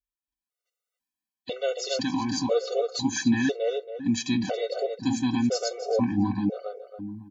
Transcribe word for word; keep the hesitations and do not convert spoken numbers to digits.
Ändert sich der Äußerung zu schnell, entsteht Differenz zum Inneren.